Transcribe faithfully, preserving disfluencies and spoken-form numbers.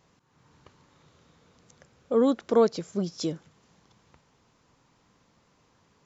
ruth против выйти